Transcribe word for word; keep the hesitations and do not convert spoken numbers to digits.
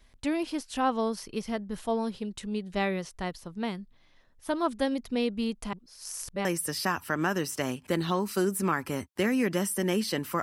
During his travels, it had befallen him to meet various types of men. Some of them it may be types. Place to shop for Mother's Day, then Whole Foods Market. They're your destination for